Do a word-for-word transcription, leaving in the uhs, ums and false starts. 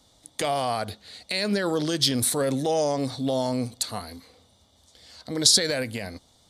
God and their religion for a long, long time. I'm going to say that again.